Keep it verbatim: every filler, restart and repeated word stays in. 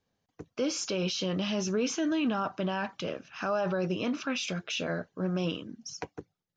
This station has recently not been active, however the infrastructure remains.